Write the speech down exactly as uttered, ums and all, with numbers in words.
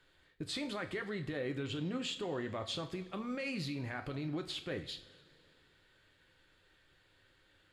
It seems like every day there's a new story about something amazing happening with space.